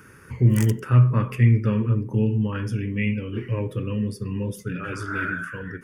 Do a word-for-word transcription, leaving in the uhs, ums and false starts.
Huautapa Kingdom and gold mines remained autonomous and mostly isolated from the